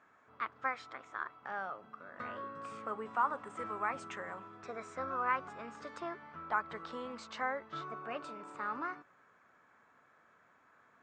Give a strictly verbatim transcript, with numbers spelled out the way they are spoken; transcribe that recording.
At first I thought, oh great. But we followed the Civil Rights Trail. To the Civil Rights Institute? Doctor King's church? The bridge in Selma?